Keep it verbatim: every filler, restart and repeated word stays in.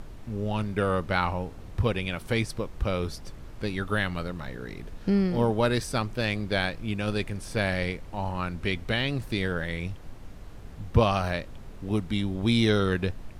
wonder about putting in a Facebook post that your grandmother might read? Mm. Or what is something that, you know, they can say on Big Bang Theory, but would be weird